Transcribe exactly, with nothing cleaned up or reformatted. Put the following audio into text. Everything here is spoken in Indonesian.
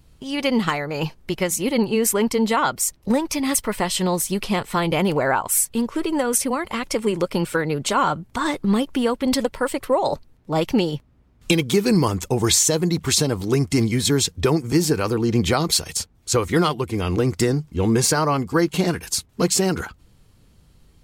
You didn't hire me because you didn't use LinkedIn Jobs. LinkedIn has professionals you can't find anywhere else, including those who aren't actively looking for a new job, but might be open to the perfect role, like me. In a given month, over seventy percent of LinkedIn users don't visit other leading job sites. So if you're not looking on LinkedIn, you'll miss out on great candidates, like Sandra.